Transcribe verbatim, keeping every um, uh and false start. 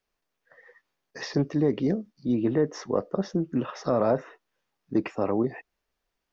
Asentel-agi yegla-d s waṭas n lexsarat deg terwiḥt.